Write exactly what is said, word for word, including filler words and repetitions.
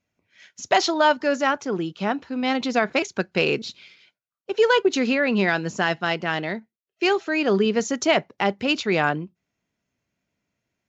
Special love goes out to Lee Kemp, who manages our Facebook page. If you like what you're hearing here on the Sci-Fi Diner, feel free to leave us a tip at Patreon.